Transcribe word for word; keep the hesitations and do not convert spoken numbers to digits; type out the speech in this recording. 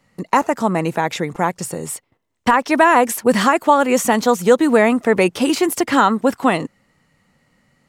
and ethical manufacturing practices. Pack your bags with high-quality essentials you'll be wearing for vacations to come with Quince.